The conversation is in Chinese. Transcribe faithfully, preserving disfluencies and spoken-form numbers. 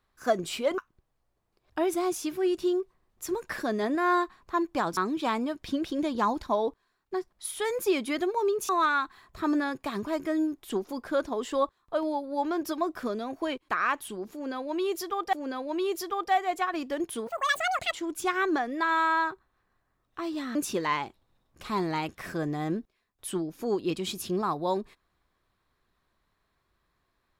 很全。儿子和媳妇一听，怎么可能呢？他们表茫然，就频频的摇头。那孙子也觉得莫名其妙啊，他们呢赶快跟祖父磕头说：“哎，我我们怎么可能会打祖父呢？我们一直都待呢，我们一直都待在家里等祖父踏出家门呐、啊！”哎呀，听起来，看来可能祖父也就是秦老翁